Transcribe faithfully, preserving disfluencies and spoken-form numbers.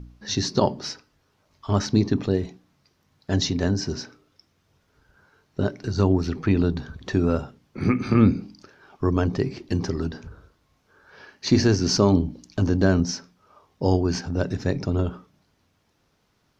She stops, asks me to play, and she dances. That is always a prelude to a romantic interlude. She says the song and the dance always have that effect on her.